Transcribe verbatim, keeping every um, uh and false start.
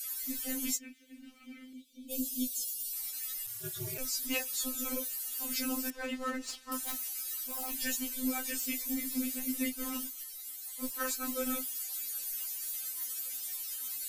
Function of the caliber is perfect, so I just need to adjust it with it later on. But first I'm gonna